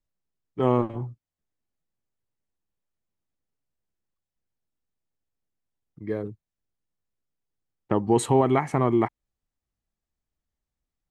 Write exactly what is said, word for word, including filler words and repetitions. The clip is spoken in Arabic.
اه، جامد. طب بص، هو اللي احسن ولا؟